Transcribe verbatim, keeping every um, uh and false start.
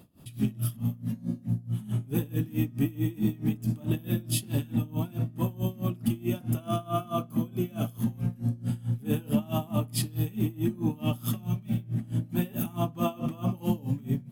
בשבילך, וליבי מתפלל שלא אפול, כי אתה הכל יכול, ורק שיהיו רחמים מאבא במרומים.